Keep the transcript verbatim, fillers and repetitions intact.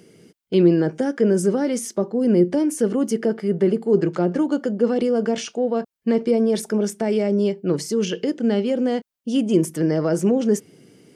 Именно так и назывались спокойные танцы, вроде как и далеко друг от друга, как говорила Горшкова, на пионерском расстоянии, но все же это, наверное, единственная возможность